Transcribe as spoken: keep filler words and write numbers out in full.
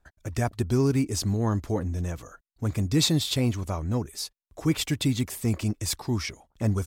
adaptability is more important than ever. When conditions change without notice, quick strategic thinking is crucial. And with